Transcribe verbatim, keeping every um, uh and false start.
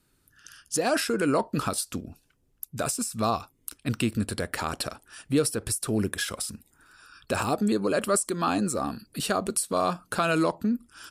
Sehr schöne Locken hast du. Das ist wahr, entgegnete der Kater, wie aus der Pistole geschossen. Da haben wir wohl etwas gemeinsam. Ich habe zwar keine Locken,